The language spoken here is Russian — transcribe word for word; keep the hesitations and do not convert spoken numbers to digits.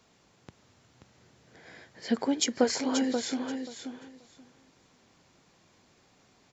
закончи пословицу